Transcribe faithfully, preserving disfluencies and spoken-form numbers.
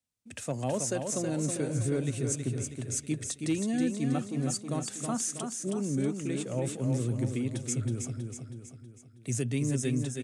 Mit Voraussetzungen für erhörliches Gebet. Es gibt Dinge, die machen es Gott fast unmöglich, auf unsere Gebete zu hören. Diese Dinge sind